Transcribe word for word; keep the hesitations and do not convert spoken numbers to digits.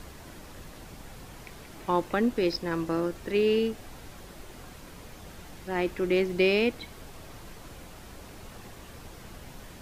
Open page number three. Write today's date.